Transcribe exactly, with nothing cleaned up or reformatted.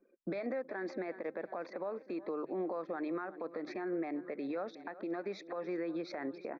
Vendre o transmetre per qualsevol títol un gos o animal potencialment perillós a qui no disposi de llicència.